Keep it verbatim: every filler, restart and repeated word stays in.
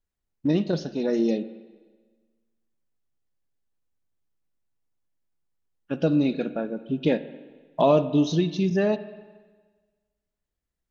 नहीं कर सकेगा ए आई। खत्म नहीं कर पाएगा, ठीक है। और दूसरी चीज है,